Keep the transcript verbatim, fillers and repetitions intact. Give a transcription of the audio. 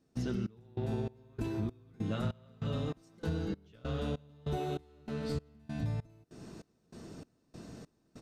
The Lord who loves the just.